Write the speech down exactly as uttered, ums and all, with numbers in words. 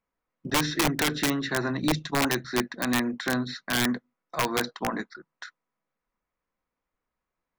This interchange has an eastbound exit and entrance and a westbound exit.